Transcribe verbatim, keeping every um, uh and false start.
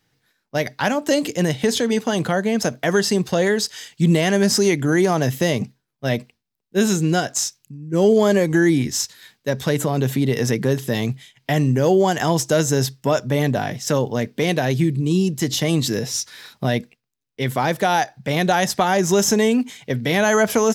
Like, I don't think in the history of me playing card games, I've ever seen players unanimously agree on a thing. Like, this is nuts. No one agrees that Play Till Undefeated is a good thing, and no one else does this but Bandai. So, like, Bandai, you need to change this. Like, if I've got Bandai spies listening, if Bandai reps are